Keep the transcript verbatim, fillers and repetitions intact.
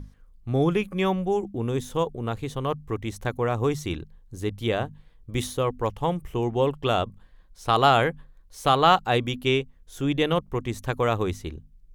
মৌলিক নিয়মবোৰ ঊনৈশশ ঊনাশী চনত প্ৰতিষ্ঠা কৰা হৈছিল যেতিয়া বিশ্বৰ প্ৰথম floorball club, Salaar ছালা I B কে ছুইডেনত প্ৰতিষ্ঠা কৰা হৈছিল।